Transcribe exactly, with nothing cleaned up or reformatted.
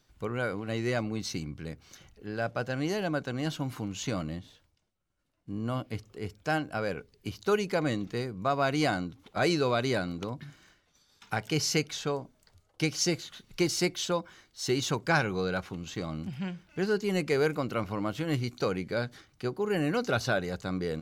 por una, una idea muy simple. La paternidad y la maternidad son funciones. No est- están, a ver, históricamente va variando, ha ido variando a qué sexo, qué sexo, qué sexo se hizo cargo de la función. Uh-huh. Pero esto tiene que ver con transformaciones históricas que ocurren en otras áreas también.